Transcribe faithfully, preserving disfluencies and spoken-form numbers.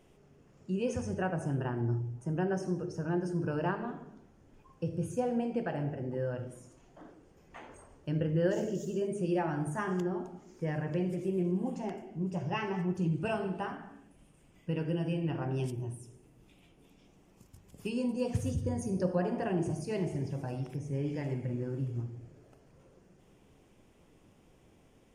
Y de eso se trata Sembrando. Sembrando es un, Sembrando es un programa especialmente para emprendedores. Emprendedores que quieren seguir avanzando, que de repente tienen mucha, muchas ganas, mucha impronta, pero que no tienen herramientas. Y hoy en día existen ciento cuarenta organizaciones en nuestro país que se dedican al emprendedurismo.